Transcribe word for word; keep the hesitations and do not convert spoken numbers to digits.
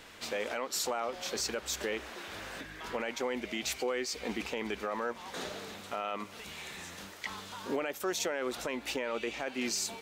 Okay, I don't slouch, I sit up straight. When I joined the Beach Boys and became the drummer, um, when I first joined, I was playing piano. They had these